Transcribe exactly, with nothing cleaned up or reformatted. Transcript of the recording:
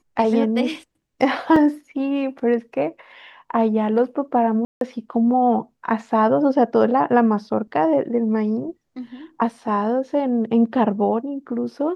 Allá en... Fíjate. Ah, sí, pero es que allá los preparamos así como asados, o sea, toda la, la mazorca de- del maíz, Ujú. asados en, en carbón incluso.